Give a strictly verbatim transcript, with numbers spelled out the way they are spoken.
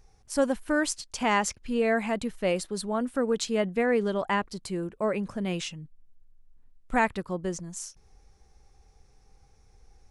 So the first task Pierre had to face was one for which he had very little aptitude or inclination: practical business.